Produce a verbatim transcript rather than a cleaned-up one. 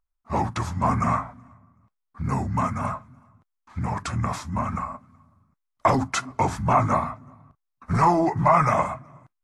Out of mana. No mana. Not enough mana. Out of mana. No mana.